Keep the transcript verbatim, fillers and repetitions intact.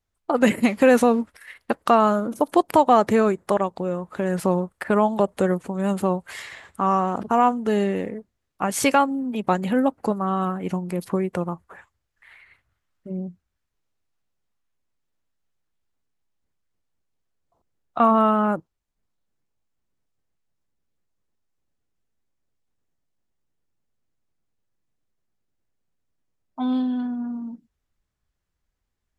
아, 네. 그래서 약간 서포터가 되어 있더라고요. 그래서 그런 것들을 보면서, 아, 사람들, 아, 시간이 많이 흘렀구나, 이런 게 보이더라고요. 네. 아, 음,